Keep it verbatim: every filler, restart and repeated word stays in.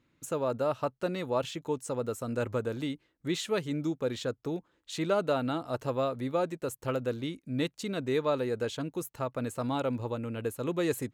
ಸಾವಿರದ ಹತ್ತನೇ ವಾರ್ಷಿಕೋತ್ಸವದ ಸಂದರ್ಭದಲ್ಲಿ, ವಿಶ್ವ ಹಿಂದೂ ಪರಿಷತ್ತು, ಶಿಲಾದಾನ ಅಥವಾ ವಿವಾದಿತ ಸ್ಥಳದಲ್ಲಿ ನೆಚ್ಚಿನ ದೇವಾಲಯದ ಶಂಕುಸ್ಥಾಪನೆ ಸಮಾರಂಭವನ್ನು ನಡೆಸಲು ಬಯಸಿತ್ತು.